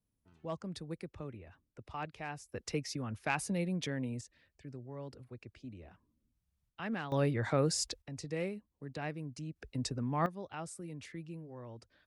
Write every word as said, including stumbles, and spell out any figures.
Welcome to Wikipedia, the podcast that takes you on fascinating journeys through the world of Wikipedia. I'm Alloy, your host, and today we're diving deep into the Marvel-ously intriguing world